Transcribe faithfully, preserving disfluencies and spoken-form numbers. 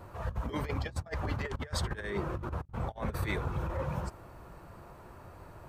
moving just like we did yesterday on the field.